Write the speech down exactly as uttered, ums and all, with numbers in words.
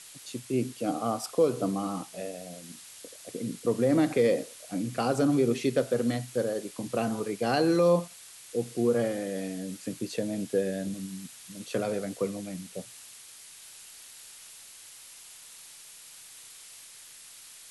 Ci picchia. Ascolta, ma ehm, il problema è che in casa non vi riuscite a permettere di comprare un regalo oppure semplicemente non, non ce l'aveva in quel momento?